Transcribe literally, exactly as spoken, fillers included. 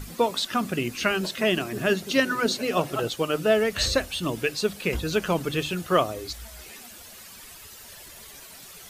Box company TransCanine has generously offered us one of their exceptional bits of kit as a competition prize.